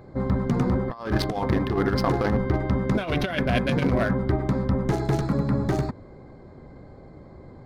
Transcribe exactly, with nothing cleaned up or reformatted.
Probably just walk into it or something. No, we tried that. That didn't work.